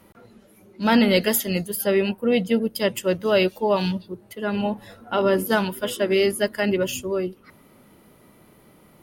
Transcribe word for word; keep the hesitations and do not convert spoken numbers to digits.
Mana Nyagasani dusabiye umukuru w'igihugu cyacu waduhaye ko wamuhitiramo abazamufasha beza kandi bashoboye.